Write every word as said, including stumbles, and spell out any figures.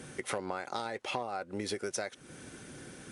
from my iPod, music that's actually